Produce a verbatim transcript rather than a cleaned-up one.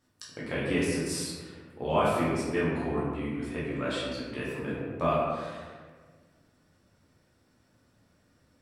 Okay, yes, it's or I feel it's metalcore imbued with heavy lashings of death metal, but